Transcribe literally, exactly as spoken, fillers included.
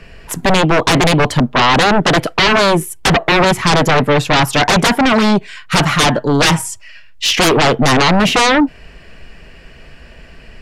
it's been able, I've been able to broaden, but it's always, I've always had a diverse roster. I definitely have had less straight white men on the show.